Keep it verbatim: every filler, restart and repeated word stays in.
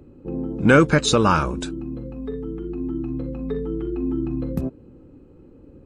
No pets allowed.